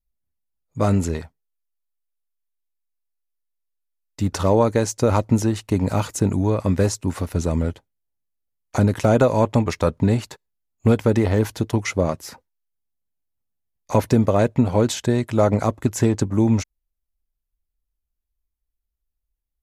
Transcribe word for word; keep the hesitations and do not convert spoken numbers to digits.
Wannsee. Die Trauergäste hatten sich gegen achtzehn Uhr am Westufer versammelt. Eine Kleiderordnung bestand nicht, nur etwa die Hälfte trug schwarz. Auf dem breiten Holzsteg lagen abgezählte Blumen